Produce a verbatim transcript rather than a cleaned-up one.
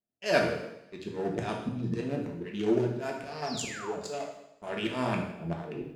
Ever. Get your old Apple today, radio one dot com. Say, what's up? Party on. I'm out of here.